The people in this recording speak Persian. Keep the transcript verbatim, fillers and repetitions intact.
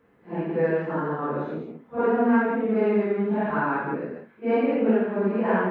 تکی برسانه ها باشیم. خودمون هم میتونیم بریم ببینیم چه خبر بوده. بیاین یه طور کلی در